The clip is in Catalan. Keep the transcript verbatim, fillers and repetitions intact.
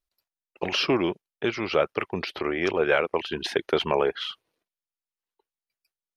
El suro és usat per construir la llar dels insectes melers.